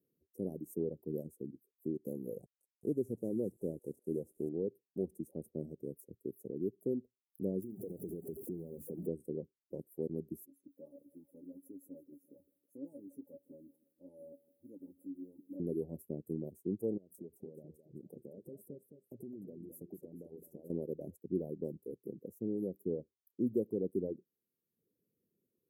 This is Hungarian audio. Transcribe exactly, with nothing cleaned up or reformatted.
családi szórakozás egyik fő tengelye. Édesapám nagy teltes fogyasztó volt, most is használhatja egyszer-kétszer egyébként, de az internet azért egy kényelmesebb, gazdagabb platformot biztosít az információszerzésre. Szóval sokat ment a híradón kívül nem nagyon használtunk más információforrást, mint az eltestet, aki minden műszak után behozta a lemaradást a világban történt eseményekről, így gyakorlatilag